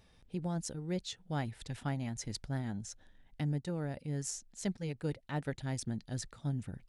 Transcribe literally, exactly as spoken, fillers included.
He wants a rich wife to finance his plans, and Medora is simply a good advertisement as a convert.